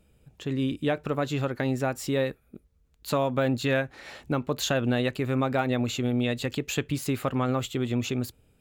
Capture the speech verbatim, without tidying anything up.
czyli jak prowadzić organizację, co będzie nam potrzebne, jakie wymagania musimy mieć, jakie przepisy i formalności będziemy musimy